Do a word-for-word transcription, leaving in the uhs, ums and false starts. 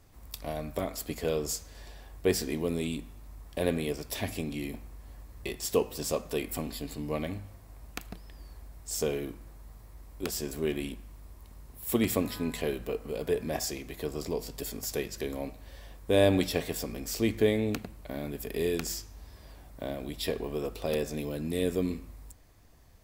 And that's because basically when the enemy is attacking you, it stops this update function from running. So this is really fully functioning code, but a bit messy because there's lots of different states going on. Then we check if something's sleeping, and if it is, uh, we check whether the player is anywhere near them.